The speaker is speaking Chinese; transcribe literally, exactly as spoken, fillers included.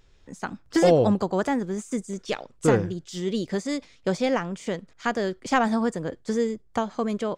上，就是我们狗狗站着不是四只脚站立直立，可是有些狼犬它的下半身会整个就是到后面就